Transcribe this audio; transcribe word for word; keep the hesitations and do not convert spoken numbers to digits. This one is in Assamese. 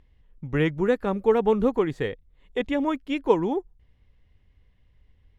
ব্ৰেকবোৰে কাম কৰা বন্ধ কৰিছে। এতিয়া মই কি কৰোঁ?